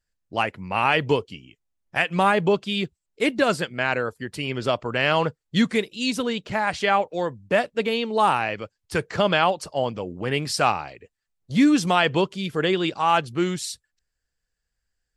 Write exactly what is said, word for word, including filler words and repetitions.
like MyBookie. At MyBookie, it doesn't matter if your team is up or down. You can easily cash out or bet the game live to come out on the winning side. Use MyBookie for daily odds boosts,